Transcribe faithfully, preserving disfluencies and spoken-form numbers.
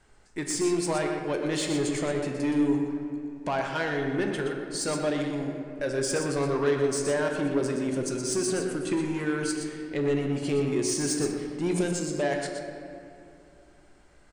It seems like what Michigan is trying to do by hiring Minter, somebody who, as I said, was on the Ravens staff. He was a defensive assistant for two years, and then he became the assistant defensive backs